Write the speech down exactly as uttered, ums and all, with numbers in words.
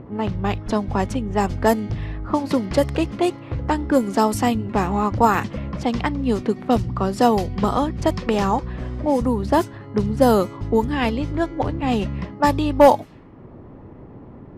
lành mạnh trong quá trình giảm cân, không dùng chất kích thích, tăng cường rau xanh và hoa quả, tránh ăn nhiều thực phẩm có dầu, mỡ, chất béo, ngủ đủ giấc, đúng giờ, uống hai lít nước mỗi ngày và đi bộ